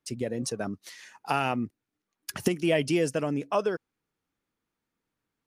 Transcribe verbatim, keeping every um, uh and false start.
to get into them. Um, I think the idea is that on the other